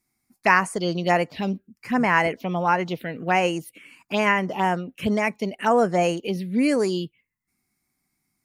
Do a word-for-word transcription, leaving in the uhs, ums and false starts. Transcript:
faceted, and you got to come come at it from a lot of different ways, and um, connect and elevate is really